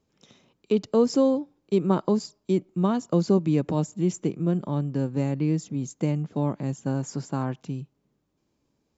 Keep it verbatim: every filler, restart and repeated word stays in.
it also it must it must also be a positive statement on the values we stand for as a society